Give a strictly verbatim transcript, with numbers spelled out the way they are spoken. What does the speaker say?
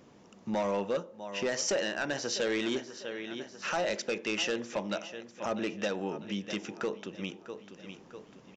Moreover, she has set an unnecessarily high expectation from the public that would be difficult to meet.